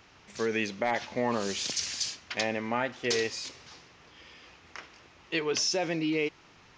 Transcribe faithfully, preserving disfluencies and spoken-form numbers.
for these back corners, and in my case it was seventy-eight.